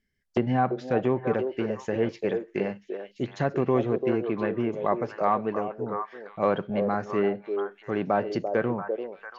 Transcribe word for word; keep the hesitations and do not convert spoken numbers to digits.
जिन्हें आप सजो के रखते हैं, सहेज के रखते हैं। इच्छा तो रोज होती है कि मैं भी वापस गांव में लौटूं और अपनी माँ से थोड़ी बातचीत करूं,